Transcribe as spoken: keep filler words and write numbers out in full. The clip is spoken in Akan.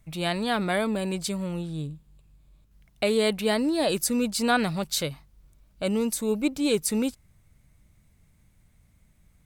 aduane a mmarima ani gye ho yie. Ɛyɛ aduane a etumi gyina ne ho kyɛ. Ɛno nti obi di etumi